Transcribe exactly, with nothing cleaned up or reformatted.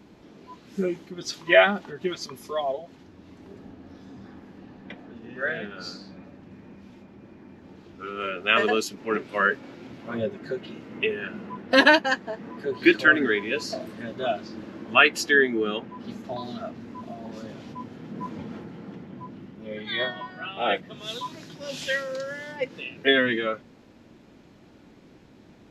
Give it some gas, or give it some throttle. Yeah. Brakes. Uh, now the most important part. Oh yeah, the cookie. Yeah. Cookie Good turning corner. radius. Yeah, it does. Light steering wheel. Keep pulling up all the way up. There you go. All right, come on a little closer, right there. There we go.